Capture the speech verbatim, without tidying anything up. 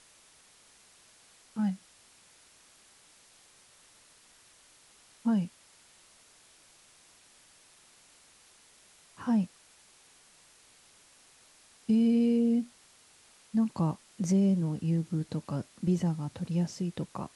はい。はい。はい。ええ、なんか、税の優遇とか、ビザが取りやすいとか、